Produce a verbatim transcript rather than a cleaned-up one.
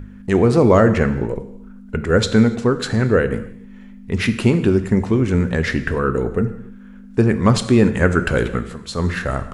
It was a large envelope, addressed in a clerk's handwriting, and she came to the conclusion as she tore it open that it must be an advertisement from some shop.